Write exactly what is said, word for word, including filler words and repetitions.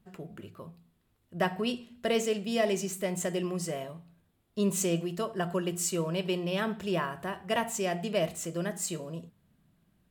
pubblico. Da qui prese il via l'esistenza del museo. In seguito la collezione venne ampliata grazie a diverse donazioni